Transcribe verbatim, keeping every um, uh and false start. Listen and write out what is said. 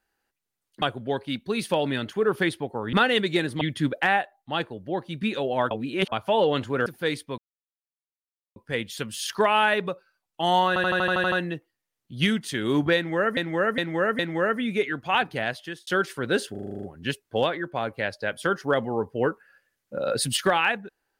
Michael Borky. Please follow me on Twitter, Facebook, or my name again is my YouTube at Michael Borky, B O R K E. I follow on Twitter, Facebook page. Subscribe on YouTube and wherever and wherever and wherever and wherever you get your podcast. Just search for this one. Just pull out your podcast app, search Rebel Report, uh, subscribe.